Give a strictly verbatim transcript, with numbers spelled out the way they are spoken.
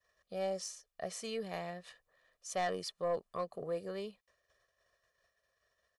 "Yes, I see you have," sadly spoke Uncle Wiggily.